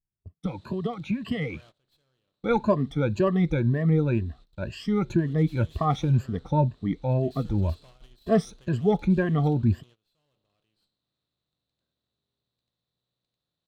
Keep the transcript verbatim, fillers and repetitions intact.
dot co dot U K. Welcome to a journey down memory lane that's sure to ignite your passion for the club we all adore. This is Walking Down the Holby.